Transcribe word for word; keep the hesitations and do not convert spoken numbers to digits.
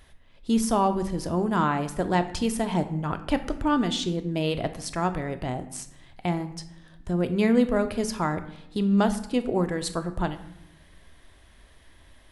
He saw with his own eyes that Laptitza had not kept the promise she had made at the strawberry beds, and, though it nearly broke his heart, he must give orders for her punishment.